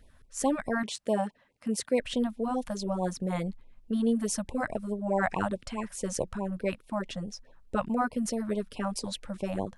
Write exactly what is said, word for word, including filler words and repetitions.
Some urged the conscription of wealth as well as men, meaning the support of the war out of taxes upon great fortunes, but more conservative counsels prevailed.